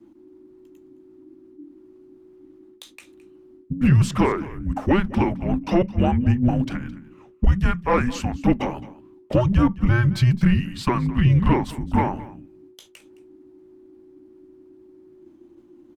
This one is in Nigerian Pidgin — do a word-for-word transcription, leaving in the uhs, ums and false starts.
Use clay with white cloud on top one big mountain. We get ice on top of. Con get plenty trees and green grass for ground.